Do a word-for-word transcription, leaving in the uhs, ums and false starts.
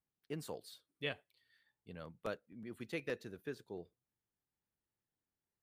insults. Yeah. You know, but if we take that to the physical